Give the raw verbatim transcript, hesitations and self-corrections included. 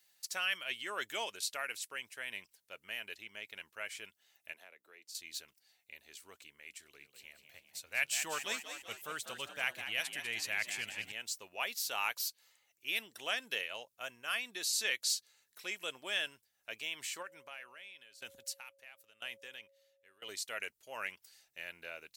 This time a year ago, the start of spring training, but man, did he make an impression and had a great season in his rookie Major League campaign. So that's shortly, but first a look back at yesterday's action against the White Sox in Glendale, a nine to six Cleveland win, a game shortened by rain as in the top half of the ninth inning. It really started pouring, and uh, the